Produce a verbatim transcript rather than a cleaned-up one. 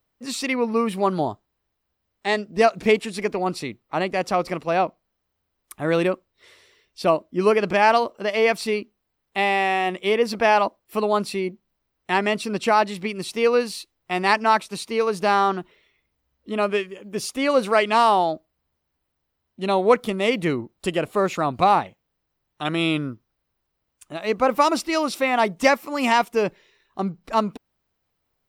Kansas City will lose one more. And the Patriots will get the one seed. I think that's how it's going to play out. I really do. So you look at the battle of the A F C, and it is a battle for the one seed. And I mentioned the Chargers beating the Steelers, and that knocks the Steelers down. You know, the the Steelers right now, you know, what can they do to get a first-round bye? I mean, but if I'm a Steelers fan, I definitely have to, I'm I'm